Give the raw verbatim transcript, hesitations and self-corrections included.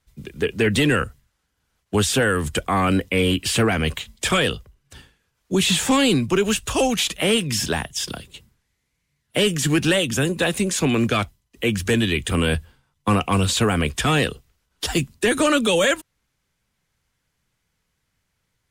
th- their dinner was served on a ceramic tile, which is fine, but it was poached eggs, lads, like eggs with legs. I think I think someone got Eggs Benedict on a on a, on a ceramic tile. Like, they're going to go everywhere.